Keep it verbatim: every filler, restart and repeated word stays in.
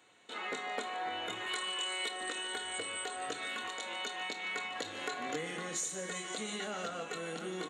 मेरे सर की आबरू